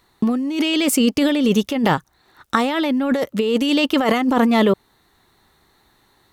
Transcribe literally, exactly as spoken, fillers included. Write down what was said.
മുൻനിരയിലെ സീറ്റുകളിൽ ഇരിക്കണ്ട. അയാൾ എന്നോട് വേദിയിലേക്ക് വരാൻ പറഞ്ഞാലോ?